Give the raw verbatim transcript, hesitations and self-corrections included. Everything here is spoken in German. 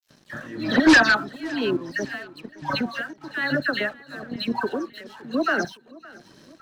Kinder haben Feeling. Die Pflanzenteile verwerten sich für uns. Nur das.